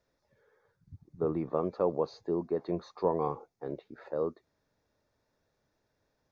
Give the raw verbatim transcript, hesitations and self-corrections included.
The Levanter was still getting stronger, and he felt